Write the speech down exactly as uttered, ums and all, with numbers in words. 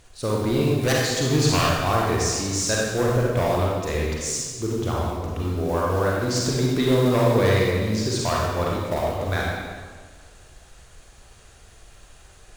So being vexed to his heart by this, he set forth at dawn of day to seek little John the Blue Boar, or at least to meet the yeoman on the way and ease his heart of what he thought of the matter.